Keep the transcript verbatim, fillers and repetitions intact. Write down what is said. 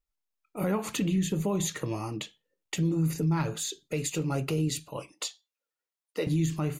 I often use a voice command to move the mouse based on my gaze point, then use my